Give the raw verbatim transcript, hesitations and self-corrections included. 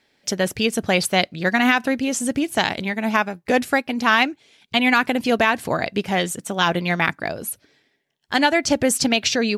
to this pizza place that you're going to have three pieces of pizza and you're going to have a good freaking time and you're not going to feel bad for it because it's allowed in your macros. Another tip is to make sure you